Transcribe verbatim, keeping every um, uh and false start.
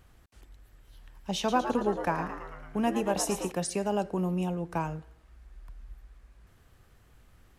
Això va provocar una diversificació de l'economia local.